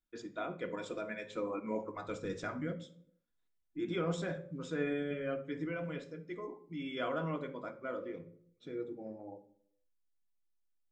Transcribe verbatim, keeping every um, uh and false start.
y tal, que por eso también he hecho el nuevo formato este de Champions. Y, tío, no sé, no sé, al principio era muy escéptico y ahora no lo tengo tan claro, tío. No sé, tú como...